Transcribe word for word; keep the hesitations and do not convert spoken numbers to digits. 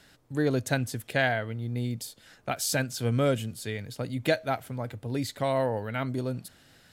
real attentive care and you need that sense of emergency. And it's like you get that from like a police car or an ambulance.